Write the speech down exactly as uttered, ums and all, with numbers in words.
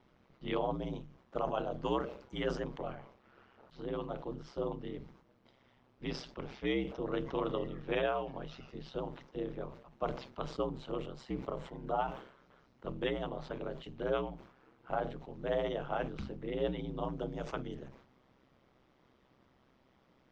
de homem trabalhador e exemplar. Eu, na condição de vice-prefeito, reitor da Univel, uma instituição que teve a participação do senhor Jaci para fundar, também a nossa gratidão, Rádio Colmeia, Rádio C B N, em nome da minha família.